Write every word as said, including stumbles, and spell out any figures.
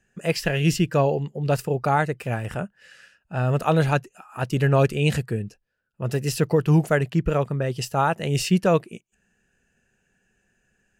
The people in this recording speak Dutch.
extra risico om, om dat voor elkaar te krijgen. Uh, want anders had, had hij er nooit in gekund. Want het is de korte hoek waar de keeper ook een beetje staat. En je ziet ook